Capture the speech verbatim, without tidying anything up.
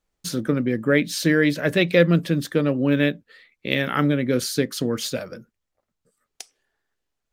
This is going to be a great series. I think Edmonton's going to win it, and I'm going to go six or seven.